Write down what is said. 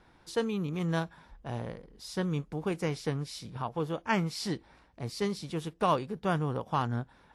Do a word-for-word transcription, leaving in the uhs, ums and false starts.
声明里面呢，呃，声明不会再升息，哈，或者说暗示，哎，升息就是告一个段落的话呢，